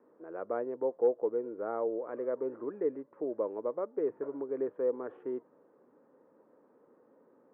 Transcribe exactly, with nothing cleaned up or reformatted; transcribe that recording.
nalabanye bogogo bendzawo aleka bedlulele itfuba ngoba babe sebemukeleswa emashidi